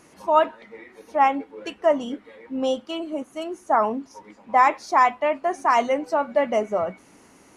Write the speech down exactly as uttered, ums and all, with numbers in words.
fought frantically, making hissing sounds that shattered the silence of the desert.